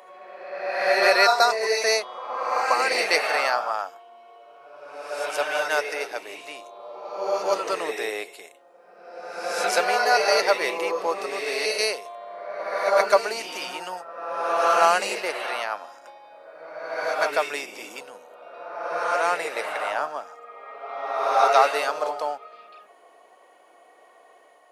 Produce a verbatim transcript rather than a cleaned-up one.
ਰੇਤਾਂ ਉੱਤੇ ਪਾਣੀ ਲਿਖ ਰਿਹਾ ਵਾਂ, ਜ਼ਮੀਨਾਂ ਤੇ ਹਵੇਲੀ ਪੁੱਤ ਨੂੰ ਦੇ ਕੇ, ਜ਼ਮੀਨਾਂ ਤੇ ਹਵੇਲੀ ਪੁੱਤ ਨੂੰ ਦੇ ਕੇ, ਮੈਂ ਕਮਲੀ ਧੀ ਨੂੰ ਰਾਣੀ ਲਿਖ ਰਿਹਾ ਵਾਂ, ਮੈਂ ਕਮਲੀ ਧੀ ਨੂੰ ਰਾਣੀ ਲਿਖ ਰਿਹਾ ਵਾਂ। ਖੁਦਾ ਦੇ ਅਮਰ ਤੋਂ